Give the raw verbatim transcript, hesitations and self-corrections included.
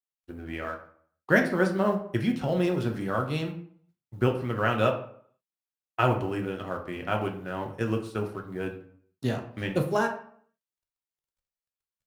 in the V R. Gran Turismo, if you told me it was a V R game built from the ground up, I would believe it in a heartbeat. I wouldn't know. It looks so freaking good. Yeah. I mean The flat